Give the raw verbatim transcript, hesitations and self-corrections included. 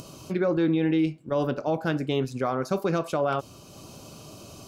to be able to do in Unity, relevant to all kinds of games and genres. Hopefully helps y'all out.